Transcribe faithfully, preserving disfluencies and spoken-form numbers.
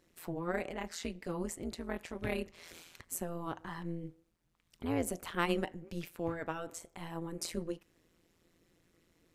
before it actually goes into retrograde. So um, there is a time before, about uh, one, two weeks